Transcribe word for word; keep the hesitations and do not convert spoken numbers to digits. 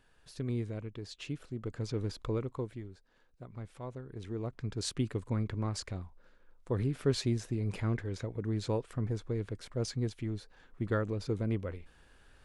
to me that it is chiefly because of his political views that my father is reluctant to speak of going to Moscow, for he foresees the encounters that would result from his way of expressing his views regardless of anybody.